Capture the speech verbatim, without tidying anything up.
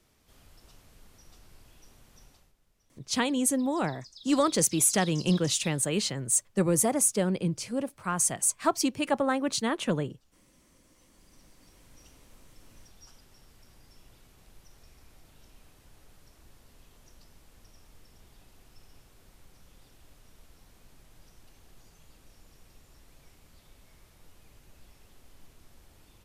Chinese and more. You won't just be studying English translations. The Rosetta Stone intuitive process helps you pick up a language naturally.